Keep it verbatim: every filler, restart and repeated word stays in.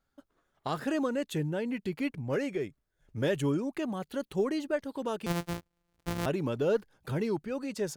આખરે મને ચેન્નાઈની ટિકિટ મળી ગઈ. મેં જોયું કે માત્ર થોડી જ બેઠકો બાકી છે. તમારી મદદ ઘણી ઉપયોગી છે, સર.